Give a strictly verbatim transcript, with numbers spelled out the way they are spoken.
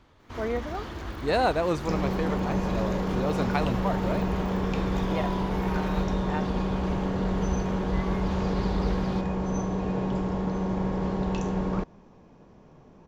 Four years ago? Yeah, that was one of my favorite nights in L A. That was in Highland Park, right? Yeah.